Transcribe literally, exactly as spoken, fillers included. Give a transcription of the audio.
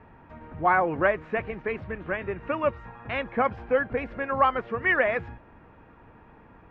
while Reds second baseman Brandon Phillips and Cubs third baseman Aramis Ramirez